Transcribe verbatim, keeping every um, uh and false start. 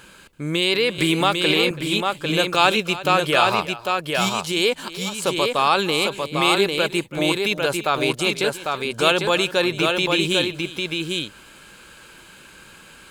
मेरे बीमा क्लेम गी नकारी दित्ता गेआ की जे अस्पताल ने मेरे प्रतिपूर्ति दस्तावेजें च गड़बड़ी करी दित्ती दी ही।